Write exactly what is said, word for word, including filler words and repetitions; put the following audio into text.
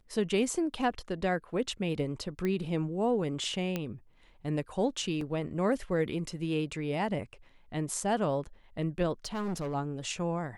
So Jason kept the dark witch maiden to breed him woe and shame, and the Colchi went northward into the Adriatic and settled and built towns along the shore.